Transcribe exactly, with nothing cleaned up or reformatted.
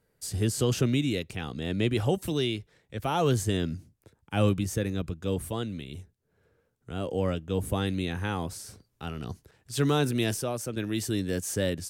his social media account, man. Maybe, hopefully, if I was him, I would be setting up a GoFundMe, right? Or a Go Find Me a House. I don't know. This reminds me, I saw something recently that said